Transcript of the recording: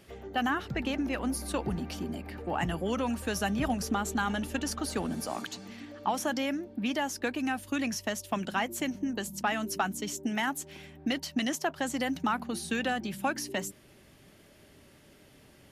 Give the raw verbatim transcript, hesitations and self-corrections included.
Danach begeben wir uns zur Uniklinik, wo eine Rodung für Sanierungsmaßnahmen für Diskussionen sorgt. Außerdem, wie das Göckinger Frühlingsfest vom dreizehnten bis zweiundzwanzigsten März mit Ministerpräsident Markus Söder die Volksfeste